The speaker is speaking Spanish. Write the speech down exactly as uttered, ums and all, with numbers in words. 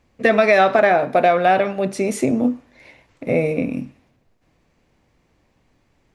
Tema que da para, para hablar muchísimo. Eh,